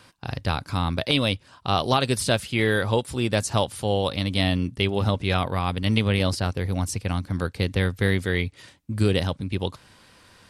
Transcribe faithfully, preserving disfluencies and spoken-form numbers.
com. But anyway, uh, a lot of good stuff here. Hopefully that's helpful. And again, they will help you out, Rob, and anybody else out there who wants to get on ConvertKit. They're very, very good at helping people.